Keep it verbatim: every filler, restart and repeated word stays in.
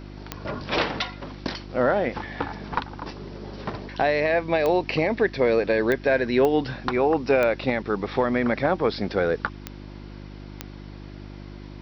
Alright. I have my old camper toilet I ripped out of the old the old uh, camper before I made my composting toilet.